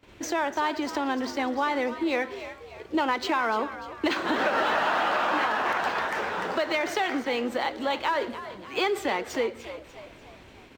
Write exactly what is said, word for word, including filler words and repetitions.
Sir Earth, I just don't understand why they're here. No, not Charo. No. No. But there are certain things, like uh, insects. It,